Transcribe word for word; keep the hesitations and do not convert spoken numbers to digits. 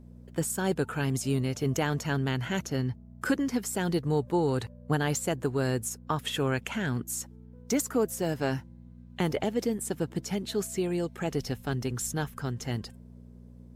The cybercrimes unit in downtown Manhattan couldn't have sounded more bored when I said the words offshore accounts, Discord server, and evidence of a potential serial predator funding snuff content.